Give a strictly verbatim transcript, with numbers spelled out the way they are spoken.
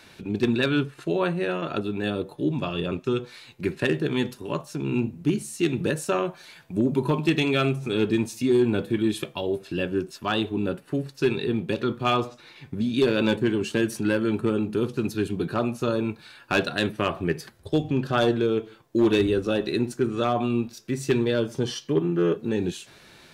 Mit dem Level vorher, also in der Chrom-Variante, gefällt er mir trotzdem ein bisschen besser. Wo bekommt ihr den ganzen, äh, den Stil? Natürlich auf Level zweihundertfünfzehn im Battle Pass. Wie ihr natürlich am schnellsten leveln könnt, dürfte inzwischen bekannt sein. Halt einfach mit Gruppenkeile oder ihr seid insgesamt ein bisschen mehr als eine Stunde, ne, eine